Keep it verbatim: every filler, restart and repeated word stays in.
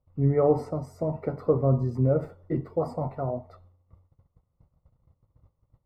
numéros cinq cent quatre-vingt-dix-neuf et trois cent quarante.